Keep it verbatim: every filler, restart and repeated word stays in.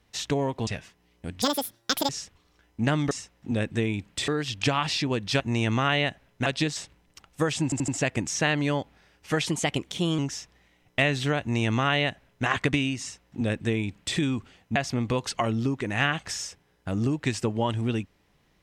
historical narrative. You know, Genesis, Exodus, Numbers, the, the First Joshua, Nehemiah, Judges, First and Second Samuel, First and Second Kings, Ezra, Nehemiah, Maccabees. The, the two Testament books are Luke and Acts. Uh, Luke is the one who really